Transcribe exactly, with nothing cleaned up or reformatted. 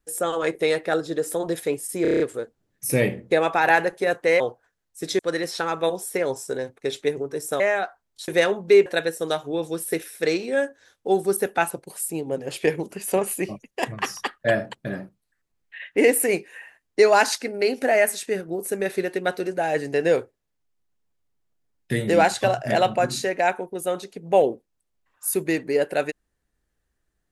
aí tem aquela direção defensiva, Sei. que é uma parada que até se tipo, poderia se chamar bom senso, né? Porque as perguntas são: é, se tiver um bebê atravessando a rua, você freia ou você passa por cima, né? As perguntas são assim. Nossa. É, é. E assim, eu acho que nem para essas perguntas a minha filha tem maturidade, entendeu? Eu Entendi. acho que ela, ela pode chegar à conclusão de que, bom, se o bebê atravessar